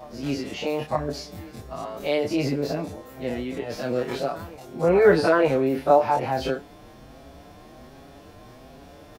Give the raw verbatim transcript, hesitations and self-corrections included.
It's easy to change parts, um, and it's easy to assemble. You know, you can assemble it yourself. When we were designing it, we felt Haphazard